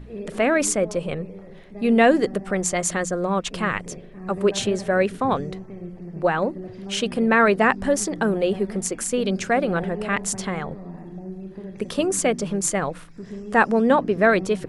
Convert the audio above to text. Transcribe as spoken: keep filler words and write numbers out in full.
The fairy said to him, "You know that the princess has a large cat, of which she is very fond. Well, she can marry that person only who can succeed in treading on her cat's tail." The king said to himself, "That will not be very difficult.